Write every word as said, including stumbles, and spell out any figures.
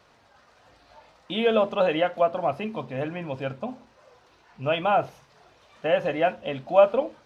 Y el otro sería cuatro más cinco, que es el mismo, ¿cierto? No hay más. Entonces serían el cuatro